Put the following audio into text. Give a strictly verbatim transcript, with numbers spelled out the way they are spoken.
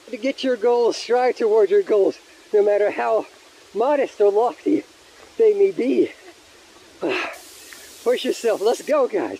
To get your goals, strive towards your goals, no matter how modest or lofty they may be. Push yourself. Let's go, guys.